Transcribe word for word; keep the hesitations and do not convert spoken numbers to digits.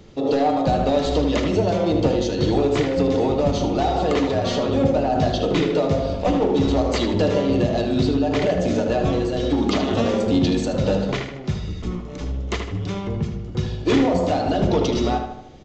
Ott el magát Dajstomja vizeletminta és egy jól célzott oldalsó lábfejugrással jobb belátást bírta a jobbik frakció tetejére előzőleg precízen elhelyezett Gyurcsány Ferenc dé dzsé szettet. Ő aztán nem kocsis már.